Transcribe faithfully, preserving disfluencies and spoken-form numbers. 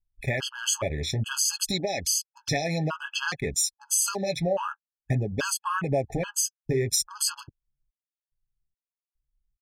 Cash edition, sixty bucks. Italian leather jackets, and so much more. And the best part about Quince, they exclusively